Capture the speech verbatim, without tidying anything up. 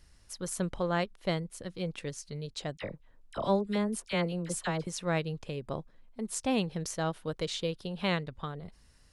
with some polite fence of interest in each other, the old man standing beside his writing table and staying himself with a shaking hand upon it.